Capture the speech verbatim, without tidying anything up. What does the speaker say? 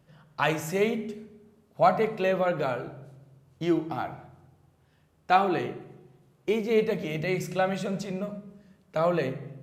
I said, what a clever girl you are. তাহলে এই যে এটা কি, এটা এক্সক্লামেশন চিহ্ন, তাহলে